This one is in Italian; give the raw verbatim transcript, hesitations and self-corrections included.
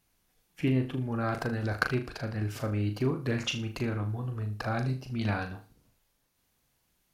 Viene tumulata nella cripta del Famedio del Cimitero Monumentale di Milano.